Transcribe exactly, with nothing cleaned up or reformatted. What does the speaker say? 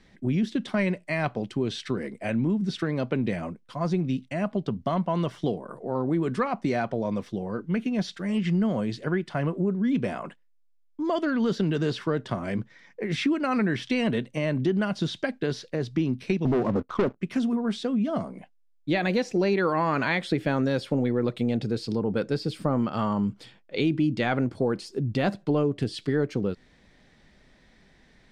We used to tie an apple to a string and move the string up and down, causing the apple to bump on the floor, or we would drop the apple on the floor, making a strange noise every time it would rebound. Mother listened to this for a time. She would not understand it and did not suspect us as being capable of a crook because we were so young. Yeah, and I guess later on, I actually found this when we were looking into this a little bit. This is from um, A B Davenport's Death Blow to Spiritualism.